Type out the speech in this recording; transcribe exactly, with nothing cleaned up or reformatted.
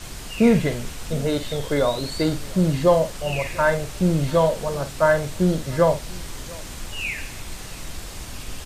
Pidgin in Haitian Creole. You say pigeon one more time, pigeon one last time, pigeon.